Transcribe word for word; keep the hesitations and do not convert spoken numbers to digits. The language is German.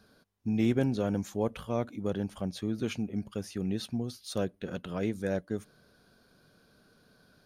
Neben seinem Vortrag über den französischen Impressionismus zeigte er drei Werke.